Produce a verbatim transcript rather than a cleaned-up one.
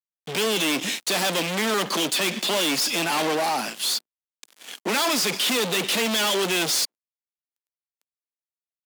ability to have a miracle take place in our lives. When I was a kid, they came out with this